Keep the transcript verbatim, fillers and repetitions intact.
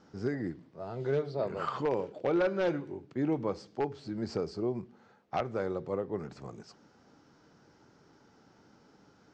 ესე იგი, ანგრევს ალბათ. ხო, ყველანაირ პირობას პოპს იმისას, რომ არ დაელაპარაკონ ერთმანეთს.